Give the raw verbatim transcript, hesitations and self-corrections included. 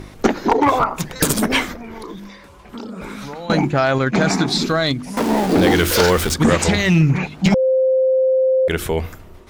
Rolling, Kyler. Test of strength. Negative four if it's grapple. With ten. You Negative four.